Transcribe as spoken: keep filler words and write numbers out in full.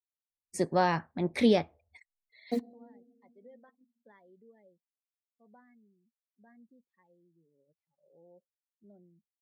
รู้สึกว่ามันเครียด เพราะว่าอาจจะด้วยบ้านไกลด้วย เพราะบ้าน บ้านที่ไทยอยู่แถวนน